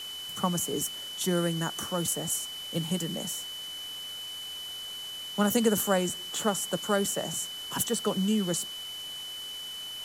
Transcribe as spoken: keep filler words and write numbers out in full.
promises during that process in hiddenness. When I think of the phrase, trust the process, I've just got new responses.